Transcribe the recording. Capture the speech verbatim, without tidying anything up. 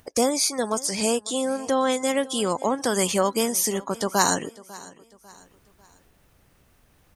電子の持つ平均運動エネルギーを温度で表現することがある。